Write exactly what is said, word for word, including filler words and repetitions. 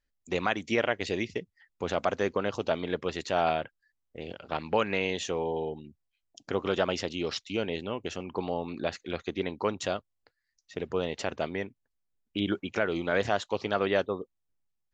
de mar y tierra que se dice, pues aparte de conejo también le puedes echar eh, gambones o creo que los llamáis allí ostiones, ¿no? Que son como las, los que tienen concha, se le pueden echar también. Y, y claro, y una vez has cocinado ya todo.